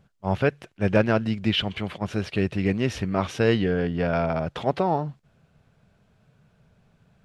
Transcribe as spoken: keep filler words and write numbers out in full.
En fait, la dernière Ligue des Champions française qui a été gagnée, c'est Marseille euh, il y a trente ans, hein.